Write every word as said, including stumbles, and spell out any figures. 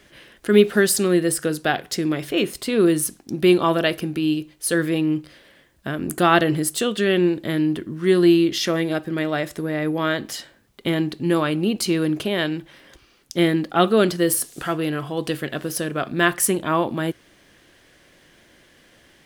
For me personally, this goes back to my faith too, is being all that I can be, serving um, God and his children, and really showing up in my life the way I want and know I need to and can. And I'll go into this probably in a whole different episode about maxing out my